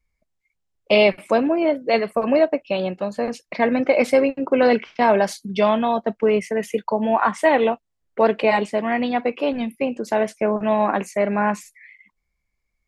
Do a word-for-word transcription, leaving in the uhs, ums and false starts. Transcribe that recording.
Eh, fue muy de, de- fue muy de pequeña, entonces realmente ese vínculo del que hablas, yo no te pudiese decir cómo hacerlo, porque al ser una niña pequeña, en fin, tú sabes que uno al ser más